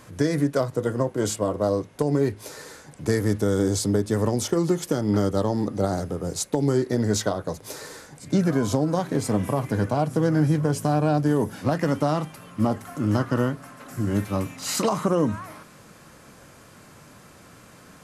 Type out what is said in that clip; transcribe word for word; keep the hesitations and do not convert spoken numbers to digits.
David achter de knop is, waar wel Tommy. David uh, is een beetje verontschuldigd en uh, daarom daar hebben we Tommy ingeschakeld. Iedere zondag is er een prachtige taart te winnen hier bij Star Radio. Lekkere taart met lekkere, u weet wel, slagroom.